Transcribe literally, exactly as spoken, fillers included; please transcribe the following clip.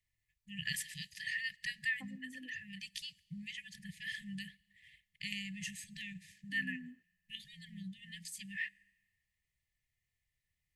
وللأسف أكتر حاجة بتوجع إن الناس اللي حواليكي مش بتتفهم ده. آه بيشوفوه ضعف دلع، رغم إن الموضوع نفسي بحت.